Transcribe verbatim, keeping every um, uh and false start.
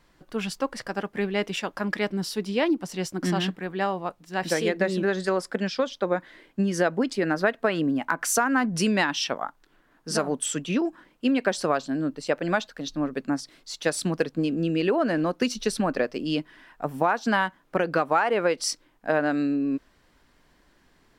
Ту жестокость, которую проявляет еще конкретно судья, непосредственно к Саше mm-hmm. проявляла за все да, дни. Я даже, даже сделала скриншот, чтобы не забыть ее назвать по имени. Оксана Демяшева зовут да. судью. И мне кажется, важно. Ну, то есть я понимаю, что, конечно, может быть, нас сейчас смотрят не, не миллионы, но тысячи смотрят. И важно проговаривать... Эм,